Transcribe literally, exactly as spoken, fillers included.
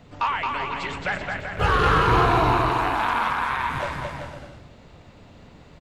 I know which is better.